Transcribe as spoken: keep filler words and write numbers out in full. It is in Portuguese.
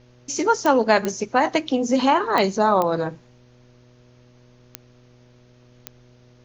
Se você alugar a bicicleta, é quinze reais a hora.